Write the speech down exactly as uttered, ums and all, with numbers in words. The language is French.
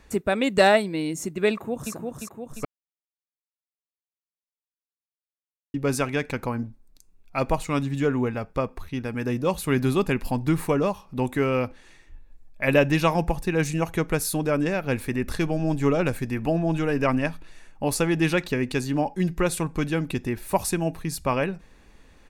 C'est pas médaille, mais c'est des belles courses. Des courses, des courses. Bazerga qui a quand même, à part sur l'individuel où elle n'a pas pris la médaille d'or, sur les deux autres, elle prend deux fois l'or. Donc, euh, elle a déjà remporté la Junior Cup la saison dernière. Elle fait des très bons mondiaux là. Elle a fait des bons mondiaux l'année dernière. On savait déjà qu'il y avait quasiment une place sur le podium qui était forcément prise par elle.